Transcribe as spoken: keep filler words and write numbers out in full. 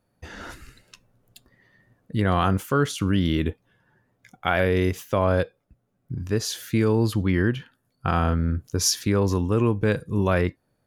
you know, on first read, I thought this feels weird. Um, this feels a little bit like